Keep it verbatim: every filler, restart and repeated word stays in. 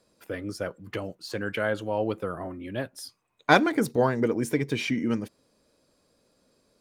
things that don't synergize well with their own units. AdMech is boring, but at least they get to shoot you in the